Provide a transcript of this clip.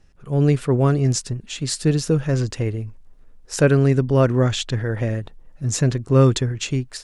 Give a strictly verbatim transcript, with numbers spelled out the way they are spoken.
but only for one instant she stood as though hesitating. Suddenly the blood rushed to her head and sent a glow to her cheeks.